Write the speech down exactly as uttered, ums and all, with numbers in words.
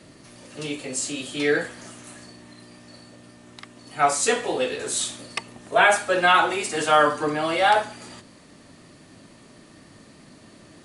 And you can see here how simple it is. Last but not least is our bromeliad.